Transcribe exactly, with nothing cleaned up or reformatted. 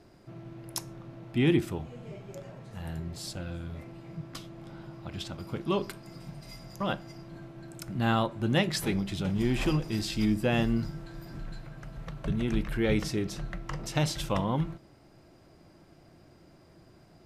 Beautiful. And so I'll just have a quick look. Right. Now the next thing which is unusual is you then, the newly created test farm